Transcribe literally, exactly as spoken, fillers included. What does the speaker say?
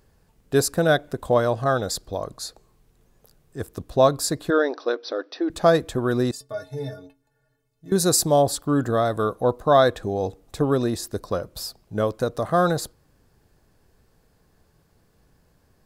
Disconnect the coil harness plugs. If the plug securing clips are too tight to release by hand, use a small screwdriver or pry tool to release the clips. Note that the harness